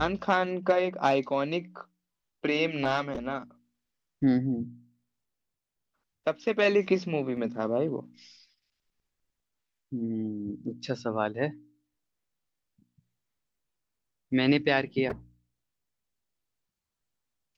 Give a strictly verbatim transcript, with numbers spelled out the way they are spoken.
सलमान खान का एक आइकॉनिक प्रेम नाम है ना, हम्म हम्म सबसे पहले किस मूवी में था भाई वो? हम्म, अच्छा सवाल है। मैंने प्यार किया।